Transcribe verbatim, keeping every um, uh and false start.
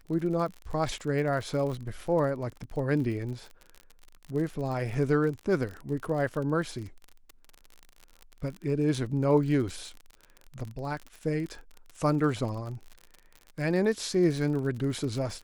We do not prostrate ourselves before it like the poor Indians. We fly hither and thither. We cry for mercy. But it is of no use. The black fate thunders on, and in its season reduces us